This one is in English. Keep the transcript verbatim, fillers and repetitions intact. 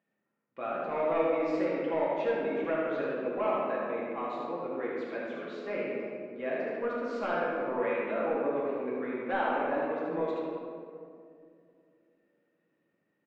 But although these same tall chimneys represented the wealth that made possible the great Spencer estate, yet it was the side of the veranda overlooking the green valley that was the most